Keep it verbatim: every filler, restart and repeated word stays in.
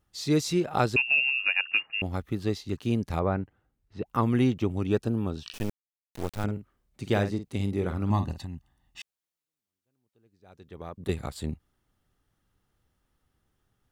سیٲسی آزٲدی ہٕنٛدۍ محٲفظ ٲسۍ یقین تھاوان زِ عملی جمہوٗرِیَتن منٛز چھِنہٕ وۄتھان تِکیازِ تِہنٛدِ رہنُما گژھن شخصن مُتعلِق زیادٕ جواب دہ آسٕنۍ۔